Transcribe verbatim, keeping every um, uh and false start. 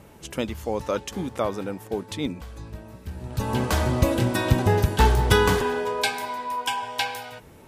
twenty-fourth, two thousand fourteen.